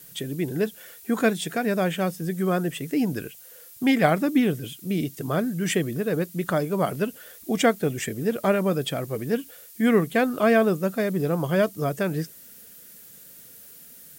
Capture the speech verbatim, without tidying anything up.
içeri binilir. Yukarı çıkar ya da aşağı sizi güvenli bir şekilde indirir. Milyarda birdir. Bir ihtimal düşebilir. Evet, bir kaygı vardır. Uçak da düşebilir. Araba da çarpabilir. Yürürken ayağınız da kayabilir ama hayat zaten risk.